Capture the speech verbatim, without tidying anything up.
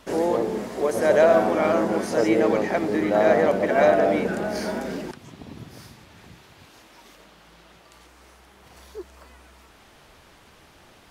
وسلام على المرسلين والحمد لله رب العالمين.